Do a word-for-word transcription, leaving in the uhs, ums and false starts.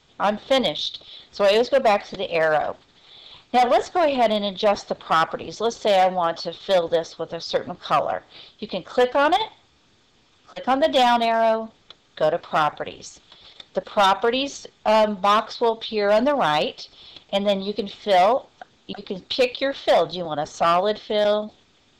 I'm finished. So I always go back to the arrow. Now let's go ahead and adjust the properties. Let's say I want to fill this with a certain color. You can click on it, click on the down arrow, go to properties. The properties um, box will appear on the right, and then you can fill, you can pick your fill. Do you want a solid fill?